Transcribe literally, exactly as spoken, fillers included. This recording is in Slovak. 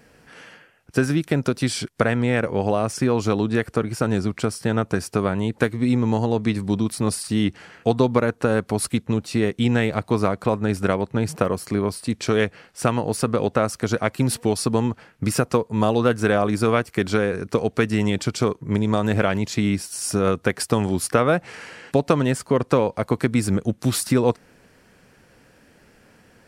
Cez víkend totiž premiér ohlásil, že ľudia, ktorí sa nezúčastnia na testovaní, tak by im mohlo byť v budúcnosti odobreté poskytnutie inej ako základnej zdravotnej starostlivosti, čo je samo o sebe otázka, že akým spôsobom by sa to malo dať zrealizovať, keďže to opäť je niečo, čo minimálne hraničí s textom v ústave. Potom neskôr to ako keby sme upustil od